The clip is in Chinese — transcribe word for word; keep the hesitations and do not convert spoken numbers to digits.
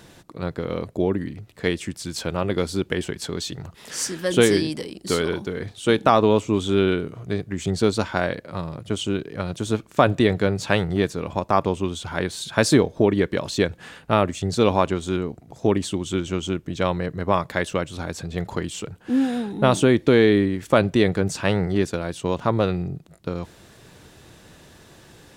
那个国旅可以去支撑，它那个是北水车薪嘛，十分之一的营收。对对对，所以大多数是旅行社是还呃就是呃就是饭店跟餐饮业者的话，大多数是还是还是有获利的表现。那旅行社的话，就是获利数字就是比较没没办法开出来，就是还呈现亏损。嗯, 嗯，那所以对饭店跟餐饮业者来说，他们的